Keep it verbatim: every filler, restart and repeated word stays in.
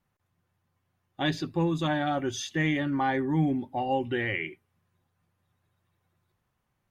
I suppose I ought to stay in my room all day.